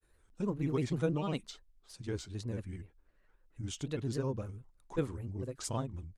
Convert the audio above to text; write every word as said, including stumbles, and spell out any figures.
Probably waiting for night, suggested his nephew, who stood at his elbow, quivering with excitement.